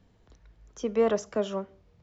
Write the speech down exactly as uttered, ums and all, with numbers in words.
тебе расскажу